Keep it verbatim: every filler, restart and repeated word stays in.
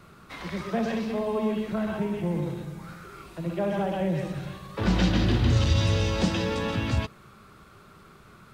It's especially for all you kind people. And it goes like this.